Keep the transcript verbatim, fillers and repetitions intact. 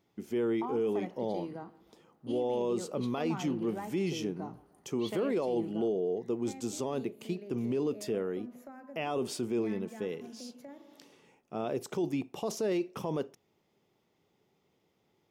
very early on was a major revision to a very old law that was designed to keep the military out of civilian affairs. Uh, it's called the Posse Comitatus.